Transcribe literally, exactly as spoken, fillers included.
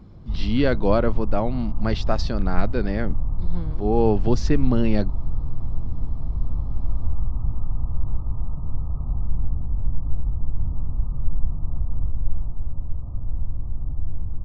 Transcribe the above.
dia agora, vou dar um, uma estacionada, né? Uhum. Vou, vou ser mãe agora.